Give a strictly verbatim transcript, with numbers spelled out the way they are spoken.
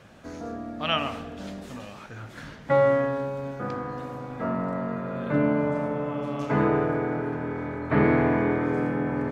Oh no, no. no, no.